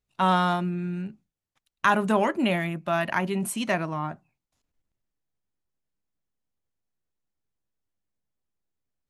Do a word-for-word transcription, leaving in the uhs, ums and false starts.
um, out of the ordinary, but I didn't see that a lot.